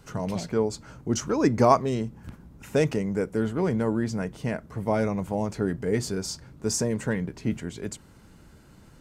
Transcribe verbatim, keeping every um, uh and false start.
trauma okay. skills, which really got me thinking that there's really no reason I can't provide on a voluntary basis the same training to teachers. It's